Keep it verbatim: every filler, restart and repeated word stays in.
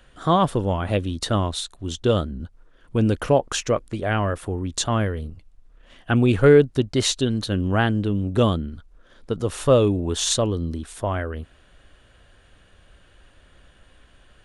Half of our heavy task was done when the clock struck the hour for retiring, and we heard the distant and random gun that the foe was sullenly firing.